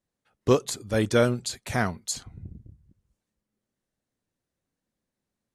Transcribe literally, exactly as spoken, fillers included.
But they don't count.